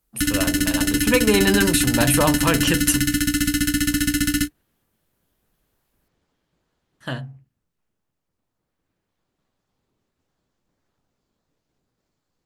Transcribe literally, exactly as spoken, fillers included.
Verdim herhalde. Sürekli eğlenirmişim ben, şu an fark ettim. Heh.